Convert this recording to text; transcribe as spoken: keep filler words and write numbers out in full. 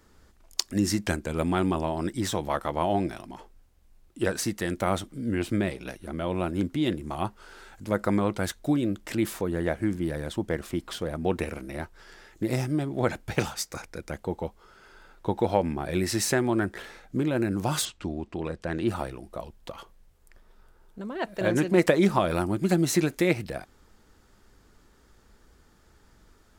niin sitten tällä maailmalla on iso vakava ongelma. Ja sitten taas myös meille. Ja me ollaan niin pieni maa, että vaikka me oltaisiin kuin kliffoja ja hyviä ja superfiksoja, moderneja, niin eihän me voida pelastaa tätä koko, koko hommaa. Eli siis semmoinen, millainen vastuu tulee tämän ihailun kautta. No mä ajattelen Nyt sen... meitä ihaillaan, mutta mitä me sille tehdään?